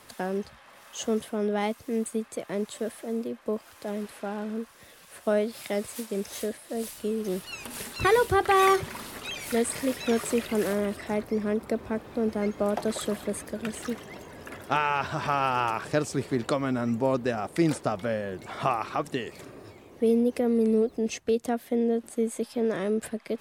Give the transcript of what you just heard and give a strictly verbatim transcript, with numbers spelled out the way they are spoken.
Strand. Schon von Weitem sieht sie ein Schiff in die Bucht einfahren. Freudig rennt sie dem Schiff entgegen. Hallo Papa! Plötzlich wird sie von einer kalten Hand gepackt und an Bord des Schiffes gerissen. Ah, herzlich willkommen an Bord der Finsterwelt. Ha, hab dich. Wenige Minuten später findet sie sich in einem vergitterten